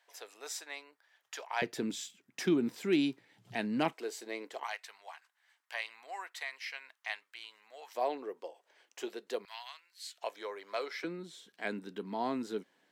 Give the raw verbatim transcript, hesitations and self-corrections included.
of listening to items two and three and not listening to item one, paying more attention and being more vulnerable to the demands of your emotions and the demands of